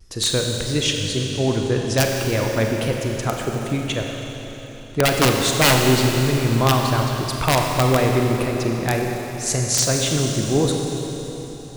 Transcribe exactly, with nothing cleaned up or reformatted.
to certain positions in order that Zadkiel may be kept in touch with the future. The idea of a star losing a million miles out of its path by way of indicating a sensational divorce